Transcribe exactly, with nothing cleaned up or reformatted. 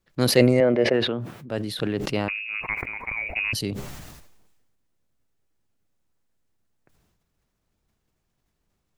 No sé ni de dónde es eso. Vallisoletia. Sí.